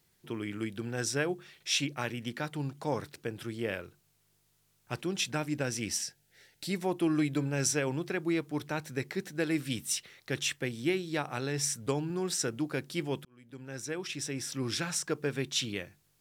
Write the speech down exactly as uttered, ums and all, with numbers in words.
lui Dumnezeu și a ridicat un cort pentru el. Atunci David a zis: chivotul lui Dumnezeu nu trebuie purtat decât de leviți, căci pe ei i-a ales Domnul să ducă chivotul lui Dumnezeu și să-i slujească pe vecie.